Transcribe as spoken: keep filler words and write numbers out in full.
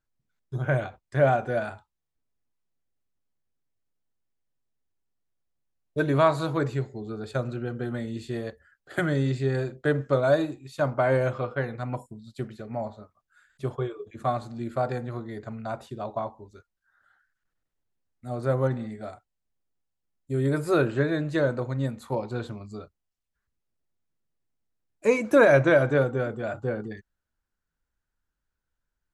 对啊，对啊，对啊。那理发师会剃胡子的，像这边北美一些北美一些本本来像白人和黑人，他们胡子就比较茂盛嘛，就会有理发师理发店就会给他们拿剃刀刮胡子。那我再问你一个，有一个字人人见了都会念错，这是什么字？哎，对啊，对啊，对啊，对啊，对啊，对啊，对，